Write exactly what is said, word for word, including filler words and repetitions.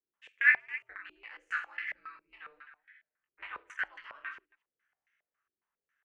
distracting for me as someone who, you know, I don't settle down